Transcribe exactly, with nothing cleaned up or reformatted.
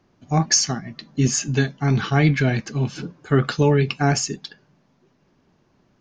Oxide is the anhydride of perchloric acid.